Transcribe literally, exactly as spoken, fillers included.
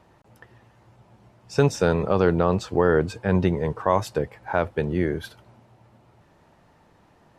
Since then, other nonce words ending in "-crostic" have been used.